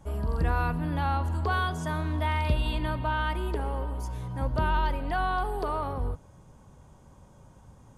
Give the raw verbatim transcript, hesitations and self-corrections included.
They would open up the world someday. Nobody knows, nobody knows.